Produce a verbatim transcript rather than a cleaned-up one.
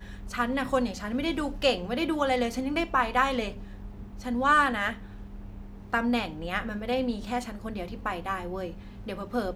ฉันนะคนอย่างฉันไม่ได้ดูเก่งไม่ได้ดูอะไรเลยฉันยังได้ไปได้เลยฉันว่านะตำแหน่งเนี้ยมันไม่ได้มีแค่ฉันคนเดียวที่ไปได้เว้ยเดี๋ยวเผลอ